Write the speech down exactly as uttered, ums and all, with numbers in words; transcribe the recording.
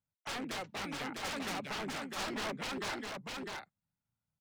Banga, banga, banga, banga, banga, banga, banga, banga.